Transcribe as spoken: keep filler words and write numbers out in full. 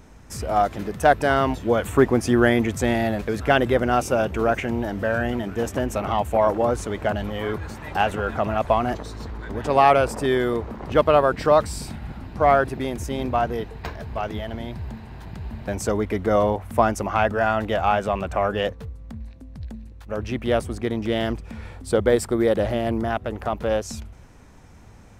Uh, can detect them, what frequency range it's in, and it was kind of giving us a direction and bearing and distance on how far it was, so we kind of knew as we were coming up on it, which allowed us to jump out of our trucks prior to being seen by the by the enemy, and so we could go find some high ground, get eyes on the target. Our G P S was getting jammed, so basically we had to hand map and compass